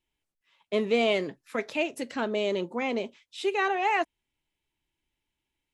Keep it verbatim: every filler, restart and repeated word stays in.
And then for Kate to come in, and granted, she got her ass